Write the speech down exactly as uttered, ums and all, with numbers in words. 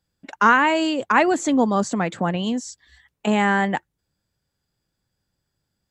I I was single most of my twenties, and